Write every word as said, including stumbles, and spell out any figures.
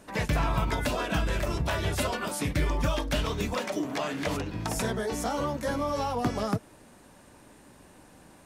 Estábamos fuera de ruta y eso no sirvió. Yo te lo digo en español. Se pensaron que no daba más.